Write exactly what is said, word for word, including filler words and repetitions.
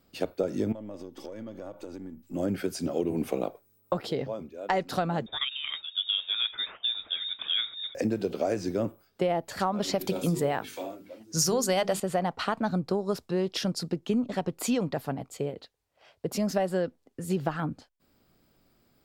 Ich habe da irgendwann mal so Träume gehabt, dass ich mit neunundvierzig einen Autounfall habe. Okay, Träumt, ja, Albträume hat. Ende der dreißiger. Der Traum beschäftigt ihn sehr. So sehr, dass er seiner Partnerin Doris Bild schon zu Beginn ihrer Beziehung davon erzählt. Beziehungsweise sie warnt.